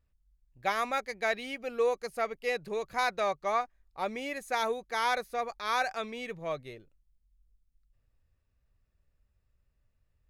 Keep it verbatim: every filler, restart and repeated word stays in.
गामक गरीब लोकसभकेँ धोखा दऽ कऽ अमीर साहूकार सभ आर अमीर भऽ गेल।